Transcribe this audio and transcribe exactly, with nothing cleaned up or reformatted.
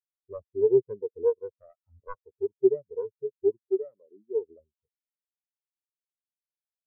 Las flores son de color rosa a rojo púrpura, bronce, púrpura, amarillo o blanco.